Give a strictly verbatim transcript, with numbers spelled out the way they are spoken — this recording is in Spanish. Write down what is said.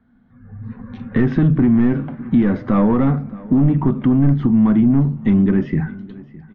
Es el primer y hasta ahora único túnel submarino en Grecia.